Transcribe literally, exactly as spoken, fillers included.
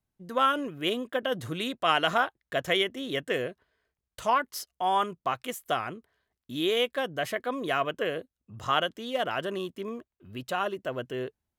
विद्वान् वेङ्कटधुलीपालः कथयति यत् थाट्स् आन् पाकिस्तान् एकदशकं यावत् भारतीयराजनीतिं विचालितवत्।